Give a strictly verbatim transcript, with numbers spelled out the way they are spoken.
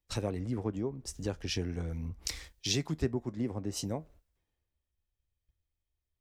à travers les livres audio, c'est-à-dire que je le, j'écoutais beaucoup de livres en dessinant.